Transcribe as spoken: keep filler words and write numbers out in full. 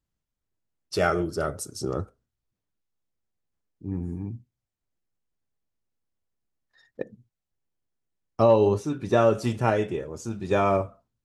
加入这样子是吗？嗯，哦，我是比较静态一点，我是比较